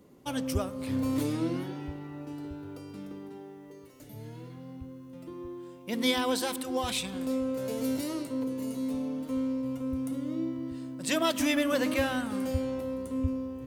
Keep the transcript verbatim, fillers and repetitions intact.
on a drunk. In the hours after washing, until my dreaming with a gun.